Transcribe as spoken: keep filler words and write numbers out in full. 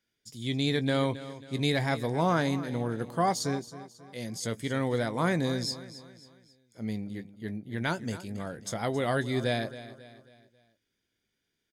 You need to know, you need to have the line in order to cross it. And so if you don't know where that line is, I mean, you're, you're, you're not making art. So I would argue that